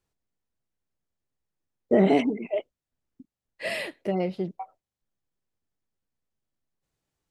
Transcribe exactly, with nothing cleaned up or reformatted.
对对，是